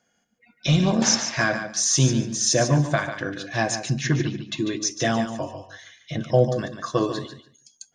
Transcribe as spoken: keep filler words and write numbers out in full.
Analysts have seen several factors as contributing to its downfall and ultimate closing.